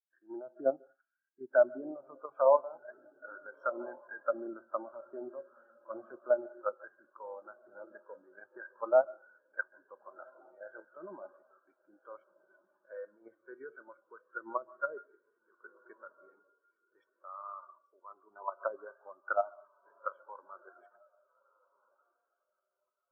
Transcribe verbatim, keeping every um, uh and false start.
discriminación, y también nosotros ahora, transversalmente también lo estamos haciendo con ese Plan Estratégico Nacional de Convivencia Escolar, que junto con las comunidades autónomas y los distintos eh, ministerios hemos puesto en marcha, y que yo creo que también está jugando una batalla contra estas formas de discriminación.